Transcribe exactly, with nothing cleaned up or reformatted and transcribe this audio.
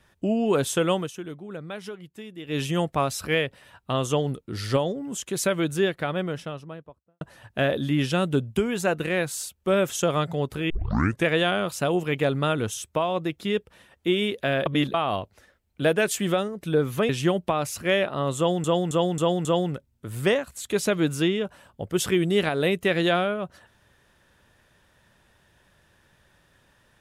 où, selon M. Legault, la majorité des régions passeraient en zone jaune, ce que ça veut dire quand même un changement important. Euh, les gens de deux adresses peuvent se rencontrer à l'intérieur. Ça ouvre également le sport d'équipe et euh, la date suivante, le vingt régions passeraient en zone, zone, zone, zone, zone verte. Ce que ça veut dire, on peut se réunir à l'intérieur.